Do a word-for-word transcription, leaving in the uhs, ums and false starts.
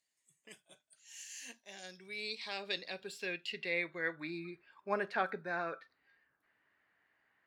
And we have an episode today where we want to talk about